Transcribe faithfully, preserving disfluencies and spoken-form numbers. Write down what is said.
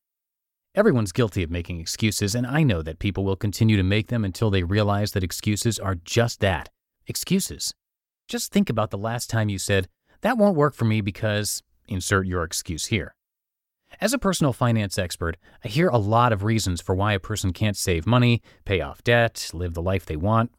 Everyone's guilty of making excuses, and I know that people will continue to make them until they realize that excuses are just that, excuses. Just think about the last time you said, "That won't work for me because," insert your excuse here. As a personal finance expert, I hear a lot of reasons for why a person can't save money, pay off debt, live the life they want,